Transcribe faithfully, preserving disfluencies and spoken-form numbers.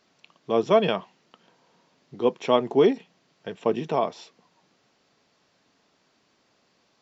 Lasagna, Gobchang Gui and Fajitas